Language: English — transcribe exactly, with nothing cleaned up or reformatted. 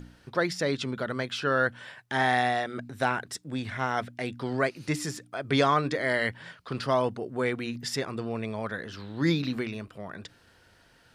Great stage, and we've got to make sure um, that we have a great... This is beyond our control, but where we sit on the warning order is really, really important.